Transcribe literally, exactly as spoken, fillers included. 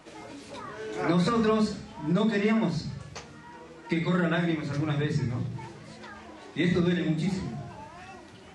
Nosotros no queríamos que corran lágrimas algunas veces, ¿no? Y esto duele muchísimo.